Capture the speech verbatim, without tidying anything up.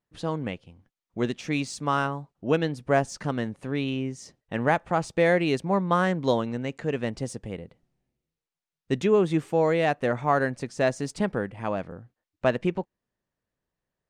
own making. Where the trees smile, women's breasts come in threes, and rap prosperity is more mind-blowing than they could have anticipated. The duo's euphoria at their hard-earned success is tempered, however, by the people